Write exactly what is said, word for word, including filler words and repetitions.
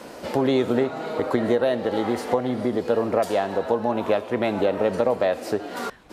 pulirli e quindi renderli disponibili per un trapianto polmoni che altrimenti andrebbero persi.